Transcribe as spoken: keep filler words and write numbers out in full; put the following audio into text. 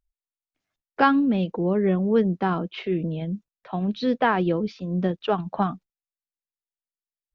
刚美国人问到去年同志大游行的状况